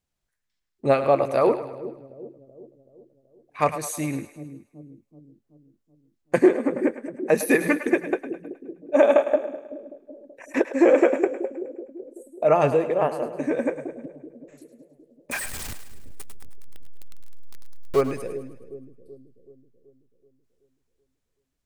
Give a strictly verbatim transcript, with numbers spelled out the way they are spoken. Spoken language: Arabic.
لا غلط أوي. حرف السين. استقبل. اروح اذاكر احسن. قول لي طيب.